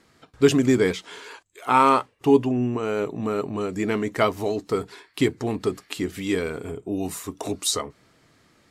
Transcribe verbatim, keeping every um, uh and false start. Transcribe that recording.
dois mil e dez. Há toda uma, uma, uma dinâmica à volta que aponta de que havia, houve corrupção.